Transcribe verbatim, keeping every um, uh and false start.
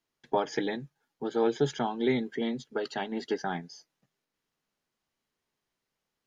Porcelain was also strongly influenced by Chinese designs.